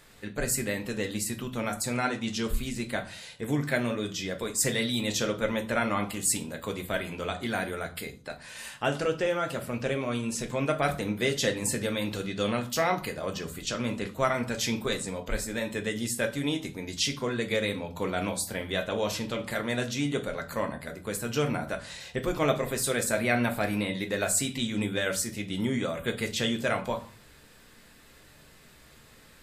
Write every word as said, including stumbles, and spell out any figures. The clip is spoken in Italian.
il presidente dell'Istituto Nazionale di Geofisica e Vulcanologia. Poi, se le linee ce lo permetteranno, anche il sindaco di Farindola, Ilario Lacchetta. Altro tema che affronteremo in seconda parte invece è l'insediamento di Donald Trump, che da oggi è ufficialmente il quarantacinquesimo presidente degli Stati Uniti, quindi ci collegheremo con la nostra inviata a Washington Carmela Giglio per la cronaca di questa giornata e poi con la professoressa Arianna Farinelli della City University di New York, che ci aiuterà un po'